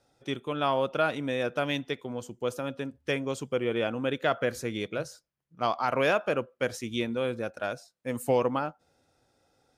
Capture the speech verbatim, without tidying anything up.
con la otra, inmediatamente, como supuestamente tengo superioridad numérica, a perseguirlas a rueda, pero persiguiendo desde atrás en forma